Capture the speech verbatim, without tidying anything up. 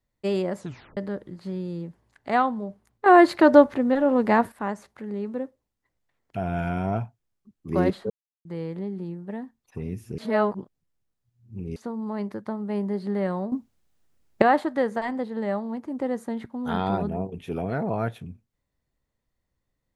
E essa do- de Elmo, eu acho que eu dou o primeiro lugar fácil pro Libra. Ah, Gosto Libra. dele, Libra. Sim, sim. Eu Libra. gosto muito também da de Leão. Eu acho o design da de Leão muito interessante como um Ah, todo. não, o Tilão é ótimo.